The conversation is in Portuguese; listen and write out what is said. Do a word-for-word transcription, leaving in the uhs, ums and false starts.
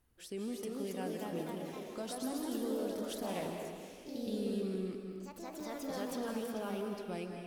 Gostei muito da qualidade da comida. Gosto muito dos valores do restaurante. E já, já, já tinha ouvido falar muito bem